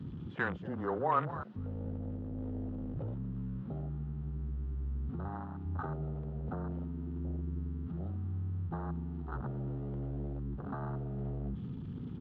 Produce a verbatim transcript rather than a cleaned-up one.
Here in Studio One.